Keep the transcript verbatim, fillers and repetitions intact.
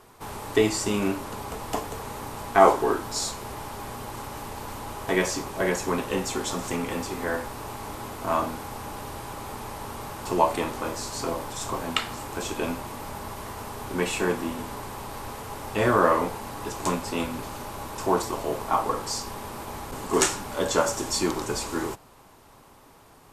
facing outwards. I guess you, I guess you want to insert something into here um, to lock it in place. So just go ahead and push it in. And make sure the arrow is pointing towards the hole outwards. Go adjust it too with the screw.